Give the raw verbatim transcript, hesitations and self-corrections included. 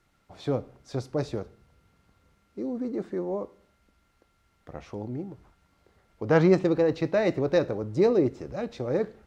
все, все спасет. И увидев его, прошел мимо. Вот даже если вы когда читаете вот это, вот делаете, да, человек